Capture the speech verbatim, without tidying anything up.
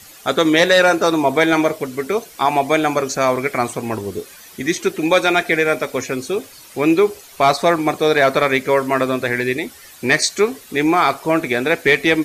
ಅಥವಾ ಮೇಲೆ ಇರೋಂಥ ಒಂದು ಮೊಬೈಲ್ ನಂಬರ್ ಕೊಟ್ಬಿಟ್ಟು ಆ ಮೊಬೈಲ್ ನಂಬರ್ಗೆ ಸಹ ಅವ್ರಿಗೆ ಟ್ರಾನ್ಸ್ಫರ್ ಮಾಡ್ಬೋದು. ಇದಿಷ್ಟು ತುಂಬ ಜನ ಕೇಳಿರೋಂಥ ಕ್ವಶನ್ಸು. ಒಂದು, ಪಾಸ್ವರ್ಡ್ ಮರ್ತೋದ್ರೆ ಯಾವ ಥರ ರಿಕವರ್ ಮಾಡೋದು ಅಂತ ಹೇಳಿದ್ದೀನಿ. ನೆಕ್ಸ್ಟು ನಿಮ್ಮ ಅಕೌಂಟ್ಗೆ ಅಂದರೆ ಪೇ ಟಿ ಎಮ್